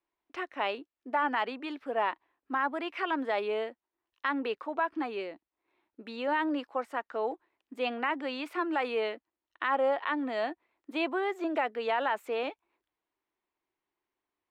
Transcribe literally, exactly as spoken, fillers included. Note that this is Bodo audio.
थाखाय दानारि बिलफोरा माबोरै खालामजायो, आं बेखौ बाख्नायो। बियो आंनि खरसाखौ जेंना गैयै सामलायो आरो आंनो जेबो जिंगा गैयालासे